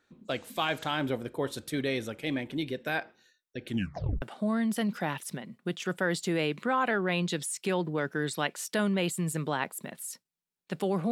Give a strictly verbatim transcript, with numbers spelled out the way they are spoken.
like five times over the course of two days. Like, hey man, can you get that? Like, can you? Of horns and craftsmen, which refers to a broader range of skilled workers like stonemasons and blacksmiths. The four horns